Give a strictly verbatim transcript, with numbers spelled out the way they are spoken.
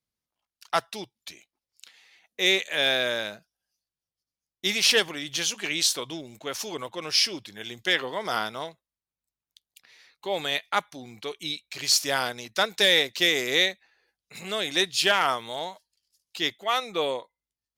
a tutti. E eh, i discepoli di Gesù Cristo dunque furono conosciuti nell'impero romano come appunto i cristiani, tant'è che noi leggiamo che quando